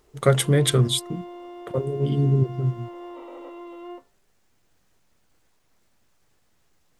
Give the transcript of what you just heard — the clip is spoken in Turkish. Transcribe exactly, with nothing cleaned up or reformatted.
Kaçmaya çalıştım. Pandemi iyi bir yöntem.